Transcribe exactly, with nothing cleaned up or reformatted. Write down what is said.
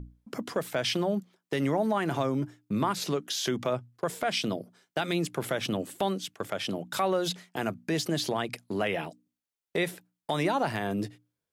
professional, then your online home must look super professional. That means professional fonts, professional colors, and a business-like layout. If, on the other hand,